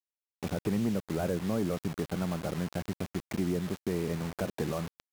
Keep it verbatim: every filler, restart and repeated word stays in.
o sea, tienen binoculares, ¿no? Y luego se empiezan a mandar mensajes así escribiéndose en un cartelón.